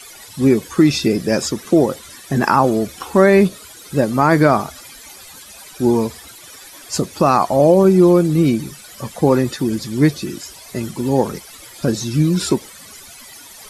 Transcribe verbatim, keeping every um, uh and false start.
We appreciate that support. And I will pray that my God will supply all your need according to his riches and glory, because you support